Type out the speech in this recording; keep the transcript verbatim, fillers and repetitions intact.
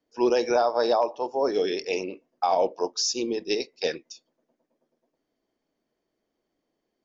pluraj gravaj aŭtovojoj en aŭ proksime de Kent.